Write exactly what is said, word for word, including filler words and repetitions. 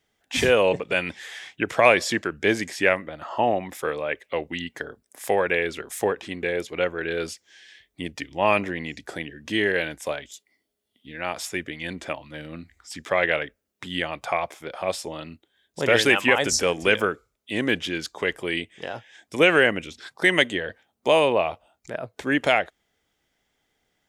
chill, but then you're probably super busy because you haven't been home for like a week or four days or fourteen days, whatever it is. You need to do laundry, you need to clean your gear, and it's like you're not sleeping until noon because you probably got to be on top of it hustling, well, especially if you have to deliver too. images quickly. Yeah. Deliver images, clean my gear, blah, blah, blah. Yeah. Three pack.